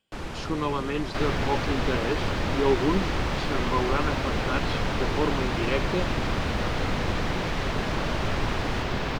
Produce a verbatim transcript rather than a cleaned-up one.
Són elements de poc interès i alguns se'n veuran afectats de forma indirecta.